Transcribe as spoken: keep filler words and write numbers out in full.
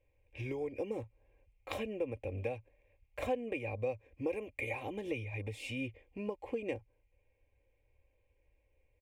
ꯂꯣꯟ ꯑꯃ ꯈꯟꯕ ꯃꯇꯝꯗ ꯈꯟꯕ ꯌꯥꯕ ꯃꯔꯝ ꯀꯌꯥ ꯑꯃ ꯂꯩ ꯍꯥꯏꯕꯁꯤ ꯃꯈꯣꯏꯅ